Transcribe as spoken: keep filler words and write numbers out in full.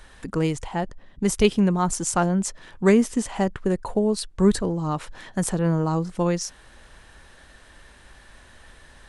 The glazed head, mistaking the master's silence, raised his head with a coarse, brutal laugh and said in a loud voice,